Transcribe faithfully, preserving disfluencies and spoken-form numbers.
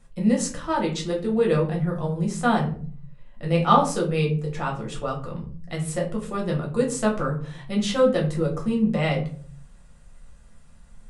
In this cottage lived a widow and her only son, and they also made the travelers welcome, and set before them a good supper, and showed them to a clean bed.